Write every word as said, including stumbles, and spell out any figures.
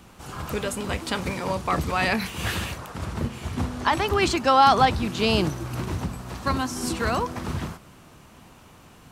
Who doesn't like jumping over barbed wire? I think we should go out like Eugene. From a stroke?